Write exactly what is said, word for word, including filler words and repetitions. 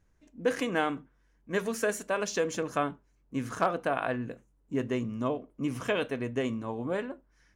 בחינם, מבוססת על השם שלך, נבחרת על ידי נור, נבחרת על ידי נורוול,